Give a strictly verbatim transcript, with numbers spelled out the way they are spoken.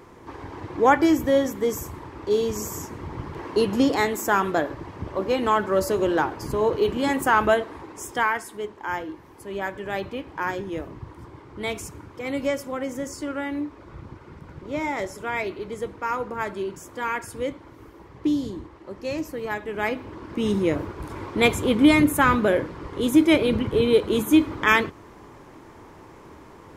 What is this? This is idli and sambar. Okay, not Rasagulla. So idli and sambar starts with I. So you have to write it I here. Next, can you guess what is this, children? Yes, right. It is a pav bhaji. It starts with P. Okay, so you have to write P here. Next, idli and sambar. Is it a, is it an